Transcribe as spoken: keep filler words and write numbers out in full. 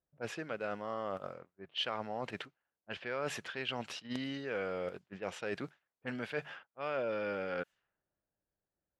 Passez, madame, hein, euh, vous êtes charmante et tout. Elle fait, oh, c'est très gentil euh, de dire ça et tout. Puis elle me fait, oh, euh,